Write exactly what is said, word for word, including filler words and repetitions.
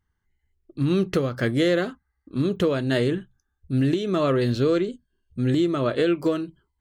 mto wa Kagera, mto wa Nile, mlima wa Rwenzori, mlima wa Elgon,